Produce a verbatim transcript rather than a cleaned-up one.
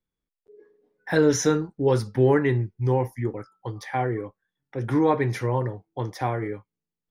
Ellison was born in North York, Ontario, but grew up in Toronto, Ontario.